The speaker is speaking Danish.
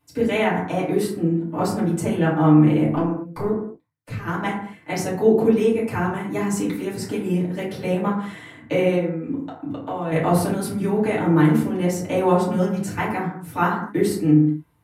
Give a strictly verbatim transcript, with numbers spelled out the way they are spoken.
inspireret af Østen, også når vi taler om, øh, om good karma, altså god kollega-karma. Jeg har set flere forskellige reklamer, øh, og, og sådan noget som yoga og mindfulness er jo også noget, vi trækker fra Østen.